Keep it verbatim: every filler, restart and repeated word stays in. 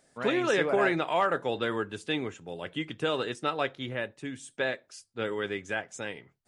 Clearly, according to the article, they were distinguishable. Like, you could tell that it's not like he had two specs that were the exact same.